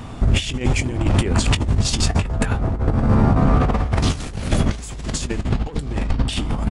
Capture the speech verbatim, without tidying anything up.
힘의 균형이 깨어지기 시작했다. 속지는 어둠의 기원.